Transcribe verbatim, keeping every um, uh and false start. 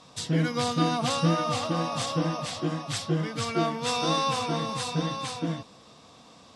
Virgola, Virgola.